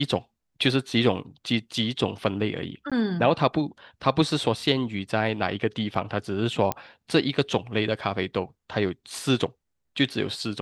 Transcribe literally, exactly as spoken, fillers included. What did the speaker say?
一种，就是几种几几种分类而已。嗯，然后它不它不是说限于在哪一个地方，它只是说这一个种类的咖啡豆它有四种，就只有四种。